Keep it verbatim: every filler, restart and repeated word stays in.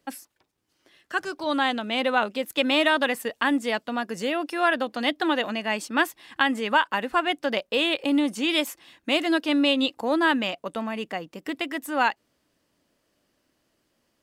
各コーナーへのメールは受付メールアドレスアンジーアットマーク ジェイオーキューアールドットネット までお願いします。アンジーはアルファベットで エーエヌジー です。メールの件名にコーナー名、お泊まり会テクテクツアー